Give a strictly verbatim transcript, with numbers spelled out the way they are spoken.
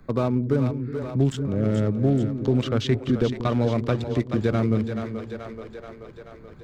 адамдын бул бул кылмышка шектүү деп кармалган Тажикбек жарандын